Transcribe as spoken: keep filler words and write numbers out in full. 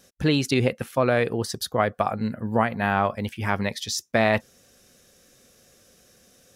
please do hit the follow or subscribe button right now. And if you have an extra spare